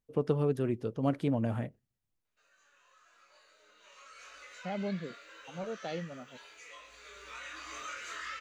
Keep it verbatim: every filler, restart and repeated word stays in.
ওতপ্রোতভাবে জড়িত। তোমার কি মনে হয়? হ্যাঁ বন্ধু, আমারও তাই মনে হয়।